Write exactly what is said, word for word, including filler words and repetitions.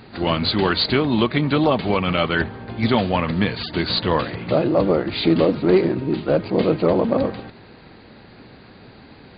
Ones who are still looking to love one another, you don't want to miss this story. I love her, she loves me, and that's what it's all about.